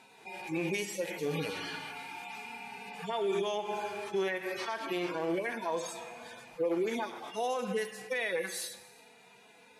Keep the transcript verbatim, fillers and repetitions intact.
Movie Factory. Now we go to a packing or warehouse where we have all the spares